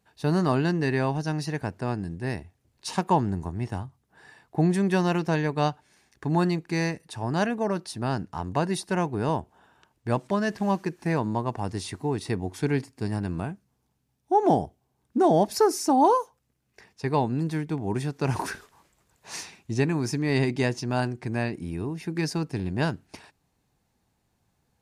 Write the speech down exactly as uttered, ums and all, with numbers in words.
저는 얼른 내려 화장실에 갔다 왔는데 차가 없는 겁니다. 공중전화로 달려가 부모님께 전화를 걸었지만 안 받으시더라고요. 몇 번의 통화 끝에 엄마가 받으시고 제 목소리를 듣더니 하는 말, 어머, 너 없었어? 제가 없는 줄도 모르셨더라고요. 이제는 웃으며 얘기하지만 그날 이후 휴게소 들르면